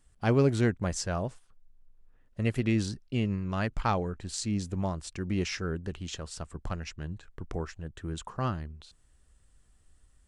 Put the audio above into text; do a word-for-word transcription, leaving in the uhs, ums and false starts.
I will exert myself, and if it is in my power to seize the monster, be assured that he shall suffer punishment proportionate to his crimes.